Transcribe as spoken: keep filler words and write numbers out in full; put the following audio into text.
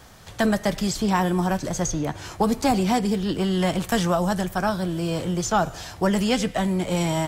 تم التركيز فيها على المهارات الأساسية، وبالتالي هذه الفجوة أو هذا الفراغ اللي اللي صار والذي يجب أن